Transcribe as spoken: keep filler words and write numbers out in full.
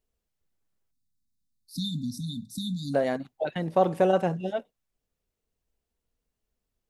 صعبة صعب صعبة. لا يعني الحين فرق ثلاث أهداف.